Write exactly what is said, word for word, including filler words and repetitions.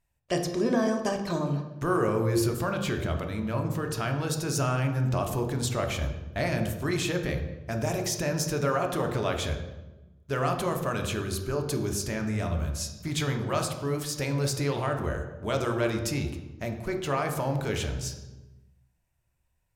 That's Blue Nile dot com. Burrow is a furniture company known for timeless design and thoughtful construction, and free shipping, and that extends to their outdoor collection. Their outdoor furniture is built to withstand the elements, featuring rust-proof stainless steel hardware, weather-ready teak, and quick-dry foam cushions.